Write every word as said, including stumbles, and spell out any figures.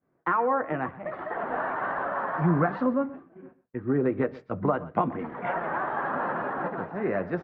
Hour and a half. You wrestle them? It really gets the blood pumping. I gotta tell you, I just